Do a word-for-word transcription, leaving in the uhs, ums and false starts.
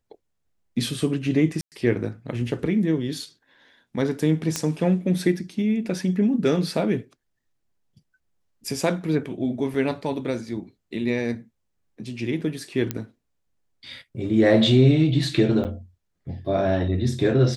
Isso sobre direita e esquerda. A gente aprendeu isso, mas eu tenho a impressão que é um conceito que está sempre mudando, sabe? Você sabe, por exemplo, o governo atual do Brasil, ele é de direita ou de esquerda? Ele é de, de esquerda. Opa, ele é de esquerda,